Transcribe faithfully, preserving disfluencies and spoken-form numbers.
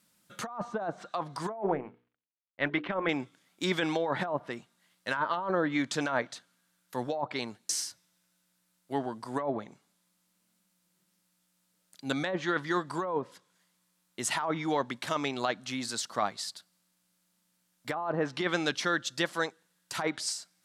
process of growing and becoming even more healthy. And I honor you tonight for walking where we're growing. And the measure of your growth is how you are becoming like Jesus Christ. God has given the church different types